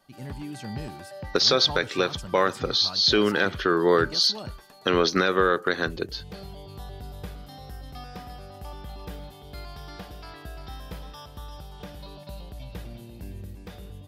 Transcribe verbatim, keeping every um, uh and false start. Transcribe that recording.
The suspect left Barthas soon afterwards and was never apprehended.